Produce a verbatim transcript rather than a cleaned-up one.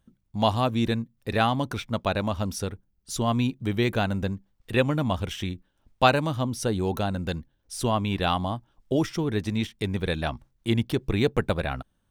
മഹാവീരൻ രാമകൃഷ്ണ പരമഹംസർ, സ്വാമി വിവേകാനന്ദൻ, രമണ മഹർഷി, പരമഹംസ യോഗാനന്ദൻ, സ്വാമി രാമ, ഓഷോ രജനീഷ് എന്നിവരെല്ലാം എനിക്ക് പ്രിയപ്പെട്ടവരാണ്.